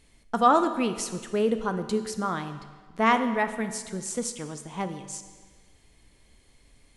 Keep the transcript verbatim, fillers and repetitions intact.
Of all the griefs which weighed upon the Duke's mind, that in reference to his sister was the heaviest.